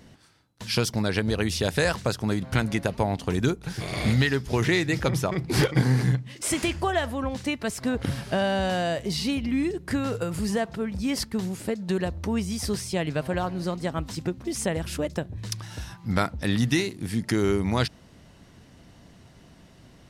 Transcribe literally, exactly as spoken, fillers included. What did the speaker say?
Chose qu'on n'a jamais réussi à faire parce qu'on a eu plein de guet-apens entre les deux. Mais le projet est né comme ça. C'était quoi la volonté ? Parce que euh, j'ai lu que vous appeliez ce que vous faites de la poésie sociale. Il va falloir nous en dire un petit peu plus, ça a l'air chouette. Ben, l'idée, vu que moi...